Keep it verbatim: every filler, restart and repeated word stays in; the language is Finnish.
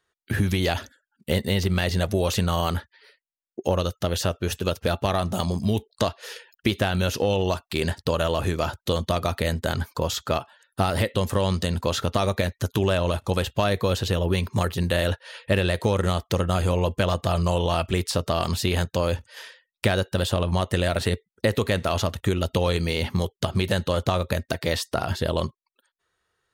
hyviä ensimmäisinä vuosinaan, odotettavissa, että pystyvät vielä parantamaan, mutta pitää myös ollakin todella hyvä tuon takakentän, koska tuon frontin, koska takakenttä tulee ole kovissa paikoissa, siellä on Wink Martindale edelleen koordinaattorina, jolloin pelataan nollaa ja blitzataan, siihen toi käytettävissä oleva materiaali etukentän osalta kyllä toimii, mutta miten toi takakenttä kestää, siellä on